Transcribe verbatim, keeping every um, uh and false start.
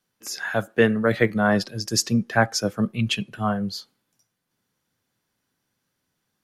have been recognized as distinct taxa from ancient times.